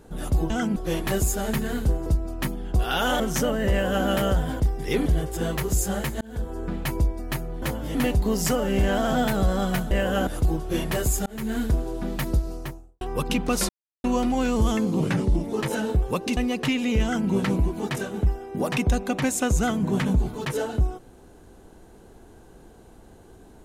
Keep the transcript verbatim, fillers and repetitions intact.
nampenda sana azoea nimna tabu sana nimekuzoea nakupenda sana wakipasua moyo wangu wanakukuta wakitanya akili yangu wanakukuta wakitaka pesa zangu wanakukuta